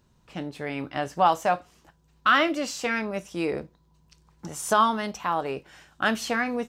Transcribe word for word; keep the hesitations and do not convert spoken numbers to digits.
can dream as well. So I'm just sharing with you the soul mentality. I'm sharing with